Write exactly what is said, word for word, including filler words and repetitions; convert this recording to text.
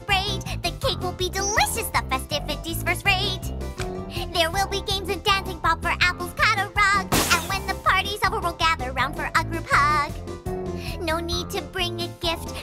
parade. The cake will be delicious, the festivities first rate. There will be games and dancing, pop for apples, cut a rug. And when the party's over, we'll gather round for a group hug. No need to bring a gift,